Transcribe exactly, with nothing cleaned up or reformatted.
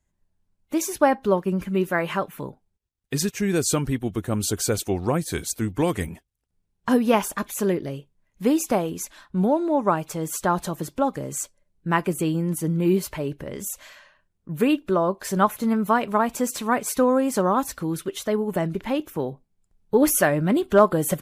This is where blogging can be very helpful. Is it true that some people become successful writers through blogging? Oh yes, absolutely. These days, more and more writers start off as bloggers. Magazines and newspapers read blogs and often invite writers to write stories or articles which they will then be paid for. Also, many bloggers have